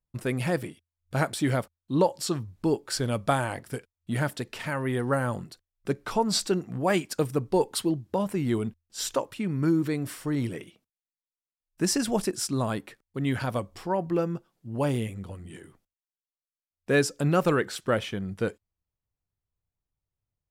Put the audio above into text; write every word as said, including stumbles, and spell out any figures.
something heavy. Perhaps you have lots of books in a bag that you have to carry around. The constant weight of the books will bother you and stop you moving freely. This is what it's like when you have a problem weighing on you. There's another expression that